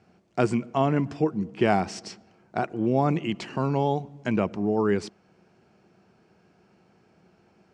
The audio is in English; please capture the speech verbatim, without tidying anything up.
as an unimportant guest at one eternal and uproarious